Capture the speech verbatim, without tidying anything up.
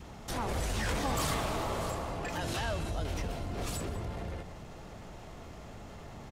A malfunction.